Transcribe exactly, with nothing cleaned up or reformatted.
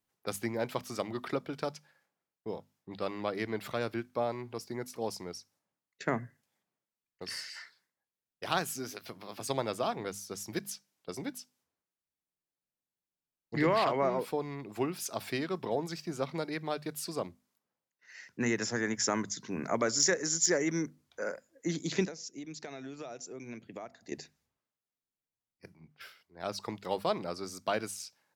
das Ding einfach zusammengeklöppelt hat. Ja, und dann mal eben in freier Wildbahn das Ding jetzt draußen ist. Tja. Das, ja, es ist, was soll man da sagen? Das, das ist ein Witz. Das ist ein Witz. Und ja, im Schatten aber von Wulffs Affäre brauen sich die Sachen dann eben halt jetzt zusammen. Nee, das hat ja nichts damit zu tun. Aber es ist ja, es ist ja eben, äh, ich, ich finde das eben skandalöser als irgendein Privatkredit. Ja, es kommt drauf an. Also es ist beides,